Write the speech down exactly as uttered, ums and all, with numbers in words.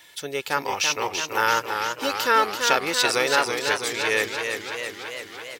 چون یکم آشنا بود، نه یکم شبیه چیزایی نبود که توی